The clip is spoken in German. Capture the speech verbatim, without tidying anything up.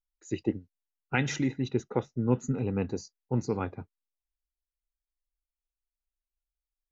besichtigen, einschließlich des Kosten-Nutzen-Elementes und so weiter.